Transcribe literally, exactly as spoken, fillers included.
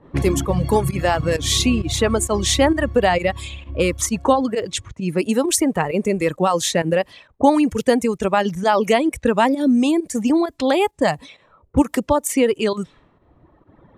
Temos como convidada X, chama-se Alexandra Pereira, é psicóloga desportiva e vamos tentar entender com a Alexandra quão importante é o trabalho de alguém que trabalha a mente de um atleta, porque pode ser ele